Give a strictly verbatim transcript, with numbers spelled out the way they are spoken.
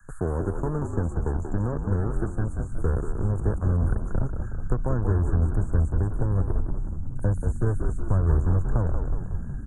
For the common sensitives do not move the senses first and of their own nature, but by reason of the sensitive body, as the surface by reason of colour.